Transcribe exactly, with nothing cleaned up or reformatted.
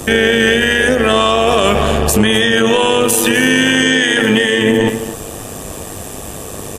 Мира, смилостивни.